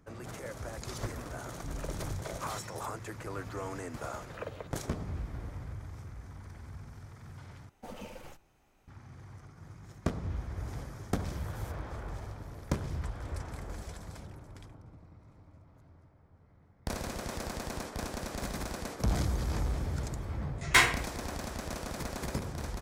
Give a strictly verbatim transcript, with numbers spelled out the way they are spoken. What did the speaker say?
Friendly care package inbound. Hostile hunter-killer drone inbound.